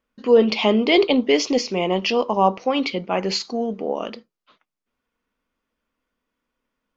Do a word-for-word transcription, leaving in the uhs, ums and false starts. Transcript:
The superintendent and business manager are appointed by the school board.